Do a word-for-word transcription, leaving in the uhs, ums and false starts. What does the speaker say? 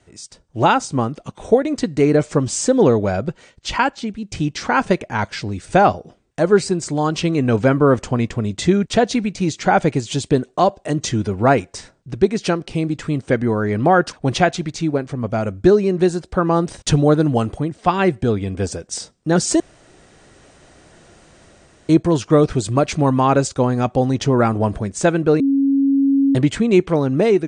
Last month, according to data from SimilarWeb, ChatGPT traffic actually fell. Ever since launching in November of twenty twenty-two, ChatGPT's traffic has just been up and to the right. The biggest jump came between February and March, when ChatGPT went from about a billion visits per month to more than one point five billion visits. Now, since April's growth was much more modest, going up only to around one point seven billion, and between April and May, the